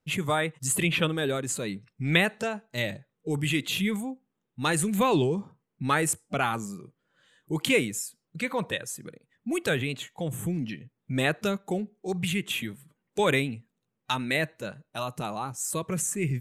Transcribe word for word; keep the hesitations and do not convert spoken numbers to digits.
A gente vai destrinchando melhor isso aí. Meta é objetivo mais um valor mais prazo. O que é isso? O que acontece, Ibrahim? Muita gente confunde meta com objetivo. Porém, a meta, ela tá lá só para servir